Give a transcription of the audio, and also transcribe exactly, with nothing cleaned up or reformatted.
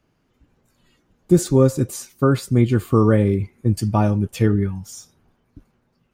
This was its first major foray into biomaterials.